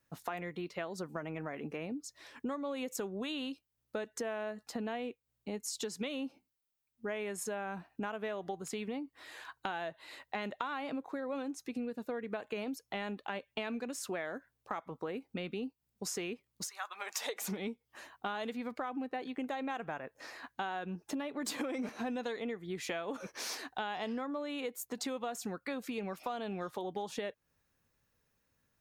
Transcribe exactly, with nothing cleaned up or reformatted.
the finer details of running and writing games. Normally it's a we, but uh, tonight it's just me. Ray is uh, not available this evening. Uh, and I am a queer woman speaking with authority about games, and I am going to swear, probably, maybe. We'll see. We'll see how the mood takes me. Uh, and if you have a problem with that, you can die mad about it. Um, tonight we're doing another interview show. Uh, and normally it's the two of us, and we're goofy, and we're fun, and we're full of bullshit.